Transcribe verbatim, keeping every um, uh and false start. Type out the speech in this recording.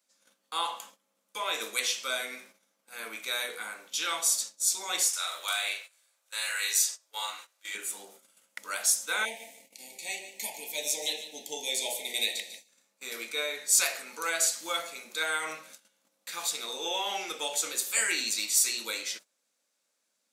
up by the wishbone. There we go, and just slice that away. There is one beautiful breast there. Okay, a couple of feathers on it, we'll pull those off in a minute. Here we go, second breast, working down, cutting along the bottom. It's very easy to see where you should